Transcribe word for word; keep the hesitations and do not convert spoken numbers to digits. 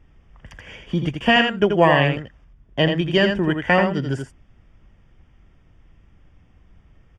He decanted the wine and began to recount the dis-